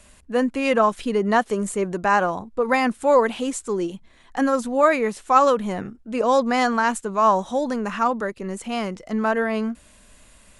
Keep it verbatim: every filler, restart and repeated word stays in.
Then Theodulf heeded nothing save the battle, but ran forward hastily, and those warriors followed him, the old man last of all, holding the hauberk in his hand and muttering,